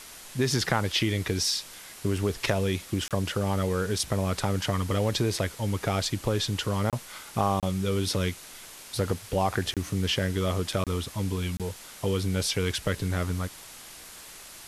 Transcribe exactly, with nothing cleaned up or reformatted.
this is kind of cheating because it was with Kelly, who's from Toronto, or has spent a lot of time in Toronto. But I went to this like omakase place in Toronto. Um, that was like it was like a block or two from the Shangri-La Hotel. That was unbelievable. I wasn't necessarily expecting having like